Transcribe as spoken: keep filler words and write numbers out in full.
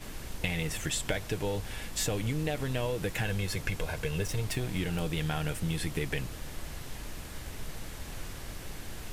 and is respectable. So you never know the kind of music people have been listening to. You don't know the amount of music they've been